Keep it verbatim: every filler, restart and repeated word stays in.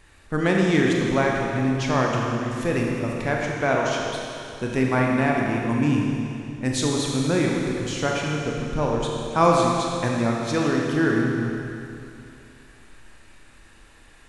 For many years, the Black had been in charge of the refitting of captured battleships that they might navigate Omine, and so was familiar with the construction of the propellers, housings, and the auxiliary gearing